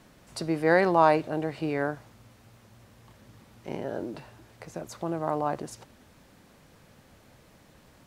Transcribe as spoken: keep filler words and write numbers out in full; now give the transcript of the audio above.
to be very light under here, and because that's one of our lightest.